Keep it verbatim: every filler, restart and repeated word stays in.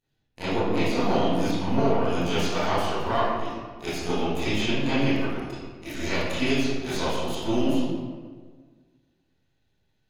And what makes a home is more than just the house or property. It's the location and neighborhood. If you have kids, it's also schools,